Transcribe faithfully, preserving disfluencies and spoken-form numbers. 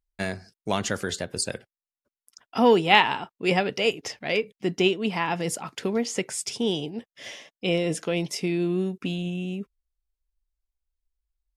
uh, launch our first episode? Oh, yeah. We have a date, right? The date we have is October sixteenth is going to be